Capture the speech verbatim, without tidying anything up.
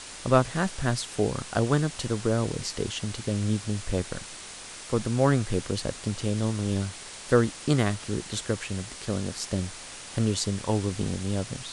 About half past four, I went up to the railway station to get an evening paper, for the morning papers had contained only a very inaccurate description of the killing of Sten, Henderson, Ogilvy, and the others.